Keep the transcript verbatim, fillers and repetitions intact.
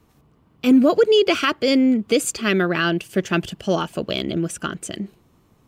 And what would need to happen this time around for Trump to pull off a win in Wisconsin?